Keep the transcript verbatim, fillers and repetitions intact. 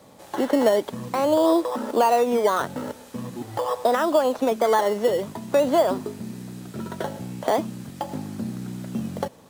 you can make any letter you want. And I'm going to make the letter Z for zoo. Okay?